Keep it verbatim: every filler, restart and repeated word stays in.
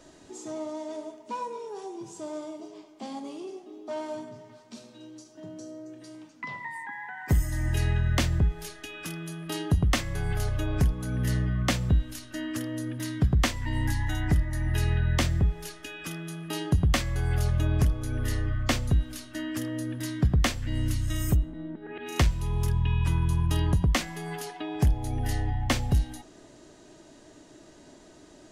Say anywhere you say anywhere.